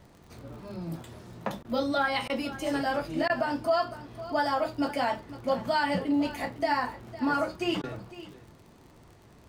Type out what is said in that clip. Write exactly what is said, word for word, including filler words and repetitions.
والله يا حبيبتي أنا لا رحت لا بانكوك ولا رحت مكان، والظاهر إنك حتى ما رحتي.